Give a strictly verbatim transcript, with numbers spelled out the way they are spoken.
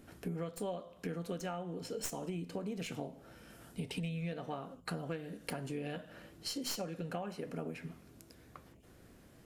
比如说做比如说做家务扫地拖地的时候，你听听音乐的话可能会感觉效率更高一些，不知道为什么。